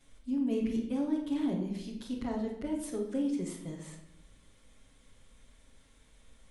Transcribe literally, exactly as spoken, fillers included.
You may be ill again if you keep out of bed so late as this.